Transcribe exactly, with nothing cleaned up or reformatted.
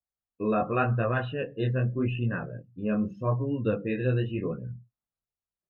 La planta baixa és encoixinada i amb sòcol de pedra de Girona.